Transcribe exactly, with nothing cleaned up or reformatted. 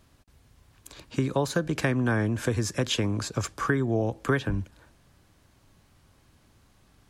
He also became known for his etchings of pre-war Britain.